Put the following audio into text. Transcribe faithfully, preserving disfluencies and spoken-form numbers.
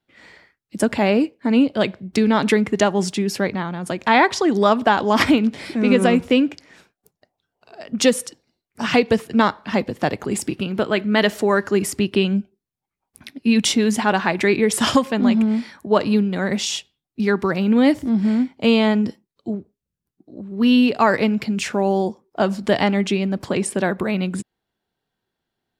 it's okay, honey. Like, do not drink the devil's juice right now. And I was like, I actually love that line because mm. I think just hypoth- not hypothetically speaking, but like metaphorically speaking, you choose how to hydrate yourself and mm-hmm. like what you nourish your brain with. Mm-hmm. And w- we are in control of the energy and the place that our brain exists.